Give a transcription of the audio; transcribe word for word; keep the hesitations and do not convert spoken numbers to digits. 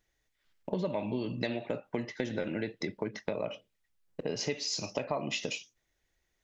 O zaman bu demokrat politikacıların ürettiği politikalar e, hepsi sınıfta kalmıştır.